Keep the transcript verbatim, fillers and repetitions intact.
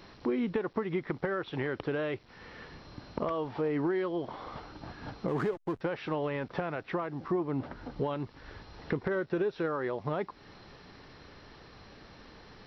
we did a pretty good comparison here today of a real a real professional antenna, tried and proven one, compared to this aerial. I